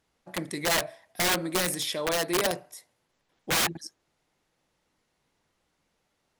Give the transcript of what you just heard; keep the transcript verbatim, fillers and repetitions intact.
تجاه اول مجهز الشوايه ديت.